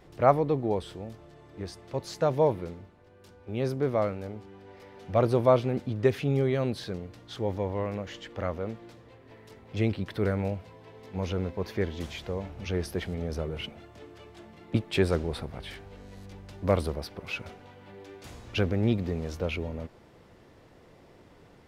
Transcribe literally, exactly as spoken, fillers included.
Prawo do głosu jest podstawowym, niezbywalnym, bardzo ważnym i definiującym słowo wolność prawem, dzięki któremu możemy potwierdzić to, że jesteśmy niezależni. Idźcie zagłosować. Bardzo was proszę, żeby nigdy nie zdarzyło nam